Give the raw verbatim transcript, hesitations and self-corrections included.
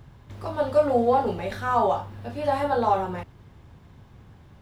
ก็มันก็รู้ว่าหนูไม่เข้าอ่ะแล้วพี่จะให้มันรอทำไม